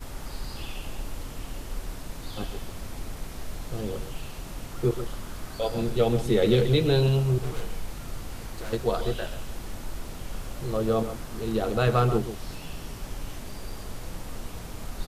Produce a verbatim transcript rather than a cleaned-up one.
เออคือยอมยอมเสียเยอะนิดนึงใจกว่าที่แต่เรายอมอยากได้บ้านถูก